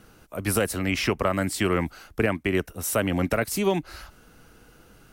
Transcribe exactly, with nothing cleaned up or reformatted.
обязательно еще проанонсируем прямо перед самим интерактивом.